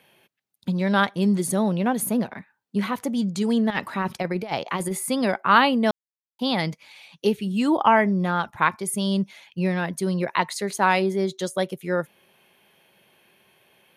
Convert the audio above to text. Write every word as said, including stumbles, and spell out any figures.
and you're not in the zone, you're not a singer. You have to be doing that craft every day. As a singer, I know hand, if you are not practicing, you're not doing your exercises, just like if you're